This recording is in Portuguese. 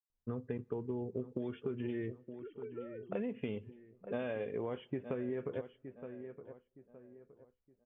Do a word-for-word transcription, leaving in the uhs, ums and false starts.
não tem todo o custo de. Mas enfim, é, eu acho que isso aí é. Eu acho que isso aí é.